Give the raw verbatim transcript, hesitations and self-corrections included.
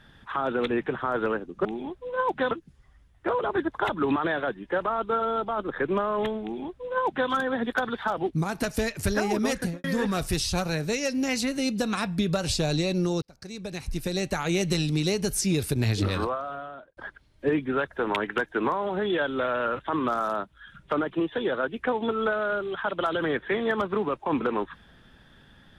حاجه ولا ياكل حاجه وحده كان كان ولا بغيت تقابلوا معناها غادي بعد بعد الخدمه وكمان واحد يقابل اصحابه. معناتها في, في الايامات هذوما في الشهر هذايا النهج هذا يبدا معبي برشا لانه تقريبا احتفالات اعياد الميلاد تصير في النهج هذا. اكزاكتومون اكزاكتومون هي فما فما كنيسيه غاديكا ومن الحرب العالميه الثانيه مضروبه بقنبله